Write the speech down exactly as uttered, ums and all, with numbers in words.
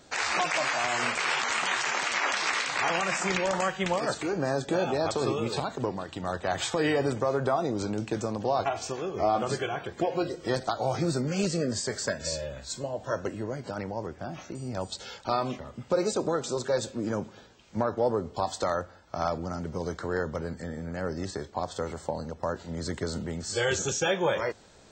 I want to see more Marky Mark. That's good, man. It's good. Yeah, yeah totally. We talk about Marky Mark, actually. He had his brother Donnie, who was a New Kids on the Block. Absolutely. Um, Another good actor. Well, but, yeah, oh, he was amazing in The Sixth Sense. Yeah. Small part, but you're right, Donnie Wahlberg. Actually, he helps. Um, sure. But I guess it works. Those guys, you know, Mark Wahlberg, pop star, uh, went on to build a career, but in, in, in an era these days, pop stars are falling apart and music isn't being... There's the segue. Right.